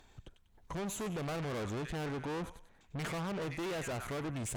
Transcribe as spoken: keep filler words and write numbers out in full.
کنسول به من مراجعه کرد و گفت میخواهم عده‌ای از افراد بی